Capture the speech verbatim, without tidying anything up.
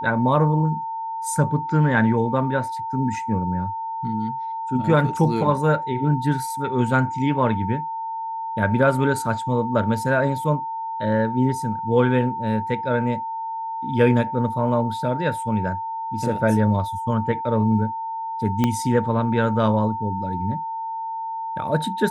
yani Marvel'ın sapıttığını yani yoldan biraz çıktığını düşünüyorum ya. Hı hı. Çünkü Ben hani çok katılıyorum. fazla Avengers ve özentiliği var gibi. Yani biraz böyle saçmaladılar. Mesela en son e, bilirsin Wolverine e, tekrar hani yayın haklarını falan almışlardı ya Sony'den. Bir Evet. seferliğe mahsus. Sonra tekrar alındı. İşte D C ile falan bir ara davalık oldular yine. Ya açıkçası